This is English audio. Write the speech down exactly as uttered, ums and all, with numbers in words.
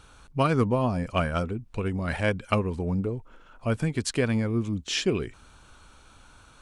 "By the by," I added, putting my head out of the window, "I think it's getting a little chilly."